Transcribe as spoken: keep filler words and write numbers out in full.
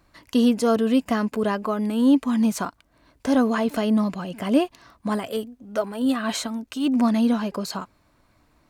केही जरुरी काम पुरा गर्नै पर्नेछ, तर वाइफाई नभएकाले मलाई एकदमै आशङ्कित बनाइरहेको छ।